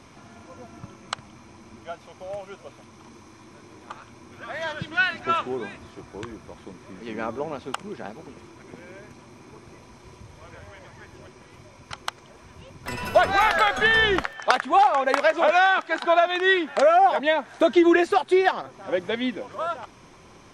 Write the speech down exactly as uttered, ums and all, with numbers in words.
Regarde, ils sont encore en jeu de toute façon. C'est pas trop là, je sais pas, il y a personne qui... Il y a eu un blanc d'un seul coup, j'ai rien compris. Ouais, ouais, papy! Ah, tu vois, on a eu raison. Alors, qu'est-ce qu'on avait dit? Alors, bien. Toi qui voulais sortir avec David.